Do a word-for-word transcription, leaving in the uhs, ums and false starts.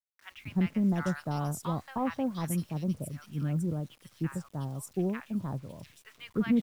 Country megastar while also having seven kids, you know he likes to keep his style cool and casual. With new